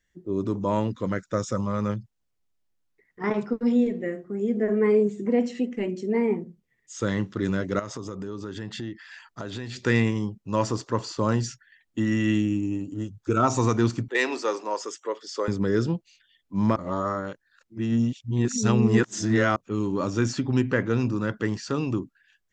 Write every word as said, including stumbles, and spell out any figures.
Tudo bom? Como é que tá a semana? Ai, corrida, corrida mais gratificante, né? Sempre, né? Graças a Deus a gente a gente tem nossas profissões e, e graças a Deus que temos as nossas profissões mesmo. Mas e, e são e, assim, é, eu às vezes fico me pegando, né? Pensando.